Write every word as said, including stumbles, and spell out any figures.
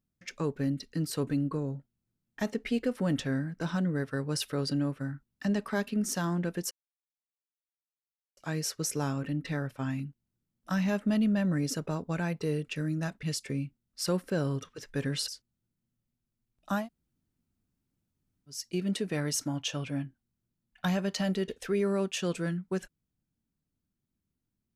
opened in Sobingol. At the peak of winter, the Hun River was frozen over, and the cracking sound of its ice was loud and terrifying. I have many memories about what I did during that history, so filled with bitter sorrow. I was even to very small children. I have attended three-year-old children with